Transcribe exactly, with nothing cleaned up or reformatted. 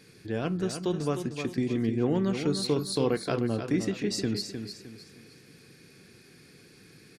Миллиарда сто двадцать четыре миллиона шестьсот сорок одна тысяча семьсот.